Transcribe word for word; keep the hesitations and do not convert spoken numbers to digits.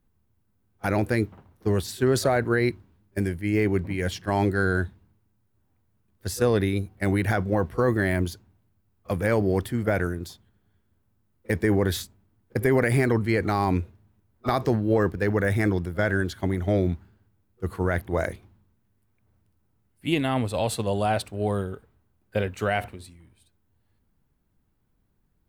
I don't think the suicide rate in the V A would be a stronger facility, and we'd have more programs available to veterans if they would have if they would have handled Vietnam, not the war, but they would have handled the veterans coming home the correct way. Vietnam was also the last war that a draft was used.